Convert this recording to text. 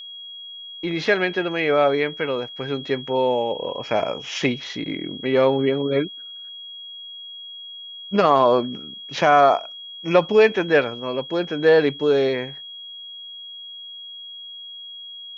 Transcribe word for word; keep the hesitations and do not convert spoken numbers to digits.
Inicialmente no me llevaba bien, pero después de un tiempo, o sea, sí, sí, me llevaba muy bien con él. No, o sea, lo pude entender, ¿no? Lo pude entender y pude